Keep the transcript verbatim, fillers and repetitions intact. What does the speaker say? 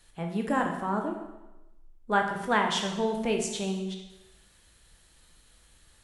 Have you got a father? Like a flash, her whole face changed.